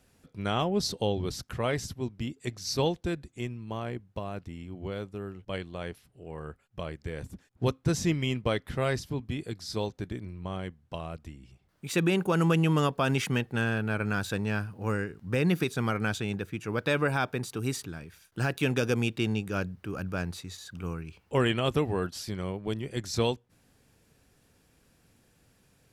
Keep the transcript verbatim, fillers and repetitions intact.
Now as always, Christ will be exalted in my body, whether by life or by death. What does he mean by Christ will be exalted in my body? Ibig sabihin kung ano man yung mga punishment na naranasan niya or benefits na maranasan niya in the future, whatever happens to his life, lahat yun gagamitin ni God to advance his glory. Or in other words, you know, when you exalt